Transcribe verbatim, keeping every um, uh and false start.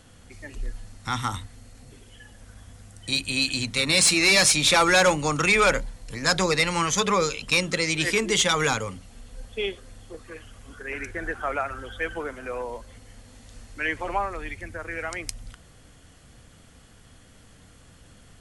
Ajá. ¿Y, y, y tenés idea si ya hablaron con River? El dato que tenemos nosotros, que entre dirigentes ya hablaron. Sí, pues, sí, entre dirigentes hablaron, lo sé porque me lo, me lo informaron los dirigentes de River a mí.